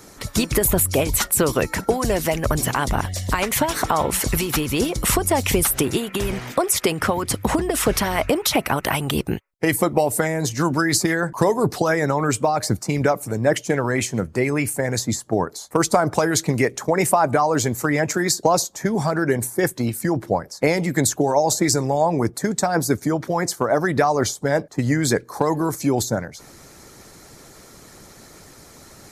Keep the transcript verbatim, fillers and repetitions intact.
gibt es das Geld zurück, ohne Wenn und Aber. Einfach auf w w w punkt futterquiz punkt de gehen und den Code Hundefutter im Checkout eingeben. Hey football fans, Drew Brees here. Kroger Play and Owner's Box have teamed up for the next generation of daily fantasy sports. First-time players can get twenty-five dollars in free entries plus two hundred fifty fuel points. And you can score all season long with two times the fuel points for every dollar spent to use at Kroger Fuel Centers.